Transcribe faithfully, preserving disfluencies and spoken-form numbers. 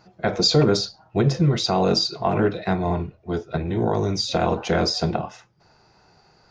At the service, Wynton Marsalis honored Amon with a New Orleans-style jazz send-off.